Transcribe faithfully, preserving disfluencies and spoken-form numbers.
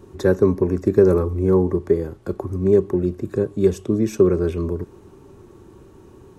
Llicenciat en Política de la Unió Europea, Economia Política i Estudis sobre Desenvolupament.